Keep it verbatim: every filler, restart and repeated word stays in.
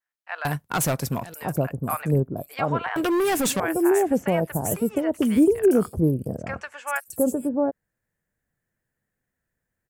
Eller asiatisk mat. Eller asiatisk mat. Ja, nu, jag håller ändå med försvaret här. Med försvaret här. Vi säger att det blir ett krig. Ska inte försvaret... Ska inte försvaret...